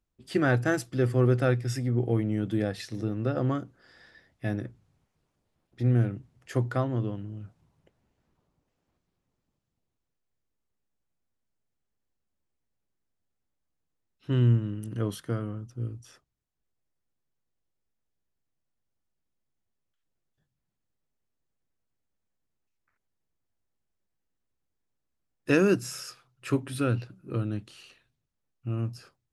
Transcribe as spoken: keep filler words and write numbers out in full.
Ki Mertens bile forvet arkası gibi oynuyordu yaşlılığında ama yani bilmiyorum. Çok kalmadı on numara. Hmm, Oscar vardı evet. Evet, çok güzel örnek. Evet.